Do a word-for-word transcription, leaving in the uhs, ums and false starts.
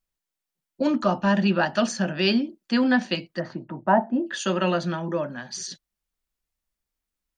Un cop ha arribat al cervell, té un efecte citopàtic sobre les neurones.